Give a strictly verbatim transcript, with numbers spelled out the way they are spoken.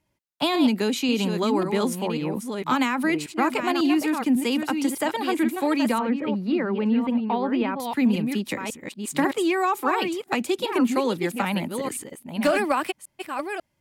and negotiating lower bills for you. On average, Rocket Money users can save up to seven hundred forty dollars a year when using all the app's premium features. Start the year off right by taking control of your finances. Go to Rocket...